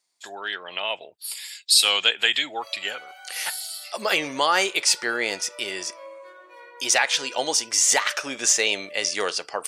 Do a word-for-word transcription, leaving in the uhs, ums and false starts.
story or a novel. So they, they do work together. I mean, my experience is is actually almost exactly the same as yours, apart